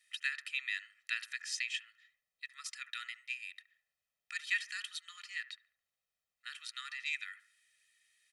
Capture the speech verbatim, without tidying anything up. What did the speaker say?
That came in, that vexation, it must have done indeed. But yet that was not it. That was not it either.